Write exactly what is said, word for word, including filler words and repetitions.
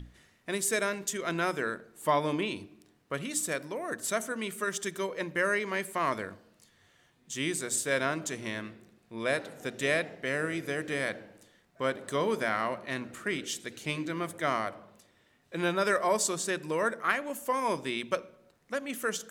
And he said unto another, Follow me. But he said, Lord, suffer me first to go and bury my father. Jesus said unto him, Let the dead bury their dead, but go thou and preach the kingdom of God. And another also said, Lord, I will follow thee, but let me first